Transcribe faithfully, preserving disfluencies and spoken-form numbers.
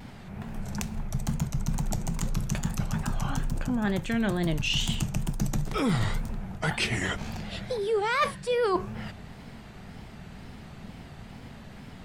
Come on, adrenaline and shh. I can't. You have to.